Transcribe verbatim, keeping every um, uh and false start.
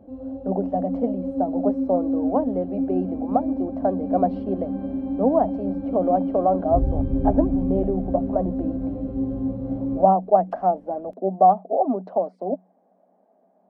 Nokuhlakathelisa ngokwesondo walelwa ibeyili nguMantyi uThandeka Mashile nowathi izityholo atyholwa ngazo azimvumeli ukuba afumane ibeyili. Wakwachaza nokuba uMothoso